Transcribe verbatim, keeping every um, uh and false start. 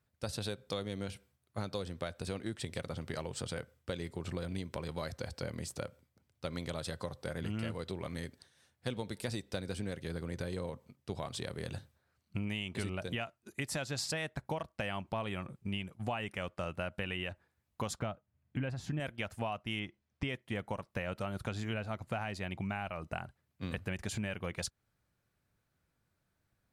Tässä se toimii myös vähän toisinpäin, että se on yksinkertaisempi alussa se peli, kun sulla on niin paljon vaihtoehtoja, mistä tai minkälaisia kortteja relikkejä mm. voi tulla, niin helpompi käsittää niitä synergioita, kun niitä ei ole tuhansia vielä. Niin kyllä. Sitten... Ja itse asiassa se, että kortteja on paljon, niin vaikeuttaa tätä peliä, koska yleensä synergiat vaatii tiettyjä kortteja, jotka on, jotka on siis yleensä aika vähäisiä niin kuin määrältään, mm. että mitkä synergoi kesken.